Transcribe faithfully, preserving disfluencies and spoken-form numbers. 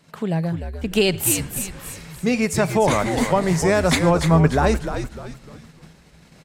Kuhlager. Wie geht's? Mir geht's hervorragend. Ich freue mich sehr, dass wir heute mal mit live